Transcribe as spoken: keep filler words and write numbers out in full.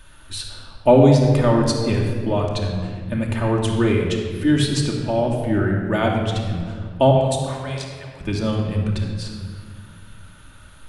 Always the coward's if blocked him, and the coward's rage, fiercest of all fury, ravaged him, almost crazing him with his own impotence.